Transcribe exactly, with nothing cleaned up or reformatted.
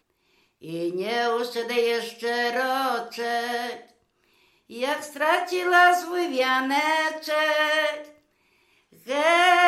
I neúšťade ešte roček, jak stratila svoj vianeček.